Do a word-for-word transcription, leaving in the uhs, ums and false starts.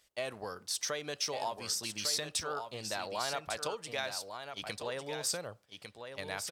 Edwards, Trey Mitchell, Edwards, obviously the Trey center Mitchell, obviously in that lineup. I told you guys, he can play a little center. He can play a little center. And after